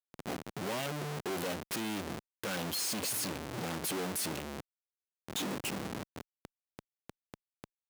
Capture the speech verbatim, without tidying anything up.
one over three times sixty na twenty.